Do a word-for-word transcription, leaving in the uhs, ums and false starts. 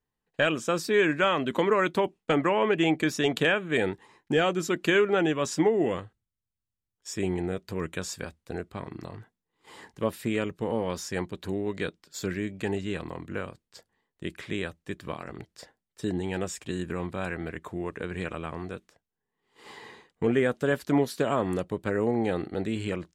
Hälsa syrran, du kommer att ha det toppenbra med din kusin Kevin. Ni hade så kul när ni var små. Signe torkar svetten ur pannan. Det var fel på A C:n på tåget så ryggen är genomblöt. Det är kletigt varmt. Tidningarna skriver om värmerekord över hela landet. Hon letar efter moster Anna på perrongen men det är helt